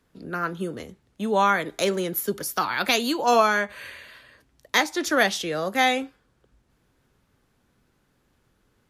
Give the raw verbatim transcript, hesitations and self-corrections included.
non-human. You are an alien superstar, okay? You are extraterrestrial, okay?